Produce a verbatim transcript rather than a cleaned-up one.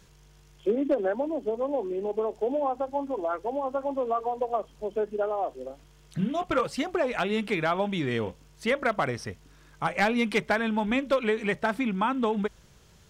Sí, tenemos nosotros lo mismo, pero ¿cómo vas a controlar? ¿Cómo vas a controlar cuando José tira la basura? No, pero siempre hay alguien que graba un video, siempre aparece. Hay alguien que está en el momento, le, le está filmando un